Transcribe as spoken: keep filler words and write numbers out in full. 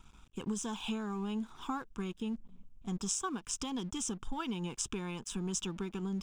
It was a harrowing, heartbreaking, and to some extent a disappointing experience for Mister Briggerland.